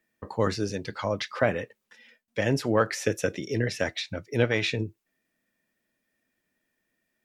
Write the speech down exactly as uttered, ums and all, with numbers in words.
courses into college credit, Ben's work sits at the intersection of innovation,